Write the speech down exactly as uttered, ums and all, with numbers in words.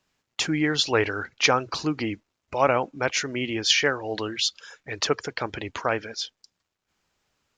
Two years later, John Kluge bought out Metromedia's shareholders and took the company private.